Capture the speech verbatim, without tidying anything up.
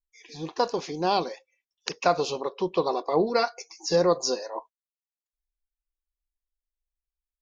Il risultato finale, dettato soprattutto dalla paura, è di zero a zero.